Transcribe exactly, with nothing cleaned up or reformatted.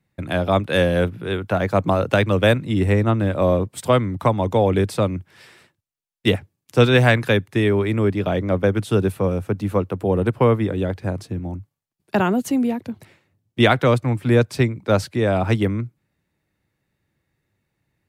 er ramt af, der er ikke ret meget, der er ikke noget vand i hanerne, og strømmen kommer og går lidt sådan. Ja, så det her angreb, det er jo endnu et i rækken, og hvad betyder det for, for de folk, der bor der? Det prøver vi at jagte her til i morgen. Er der andre ting, vi jagter? Vi jagter også nogle flere ting, der sker herhjemme.